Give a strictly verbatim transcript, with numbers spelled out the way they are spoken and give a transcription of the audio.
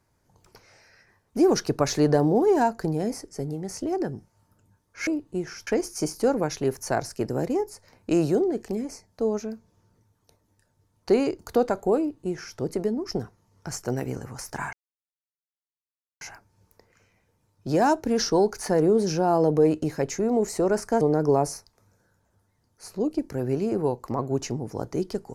Девушки пошли домой, а князь за ними следом. И шесть сестер вошли в царский дворец, и юный князь тоже. «Ты кто такой и что тебе нужно?» – остановил его стража. «Я пришел к царю с жалобой и хочу ему все рассказать на глаз». Слуги провели его к могучему владыке